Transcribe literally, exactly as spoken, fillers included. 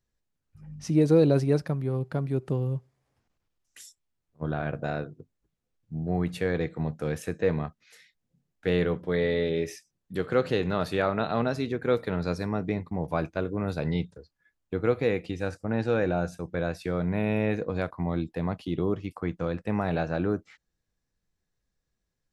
Sí, eso de las I As cambió, cambió todo. O la verdad, muy chévere como todo este tema. Pero pues yo creo que no, sí, aún, aún así yo creo que nos hace más bien como falta algunos añitos. Yo creo que quizás con eso de las operaciones, o sea, como el tema quirúrgico y todo el tema de la salud,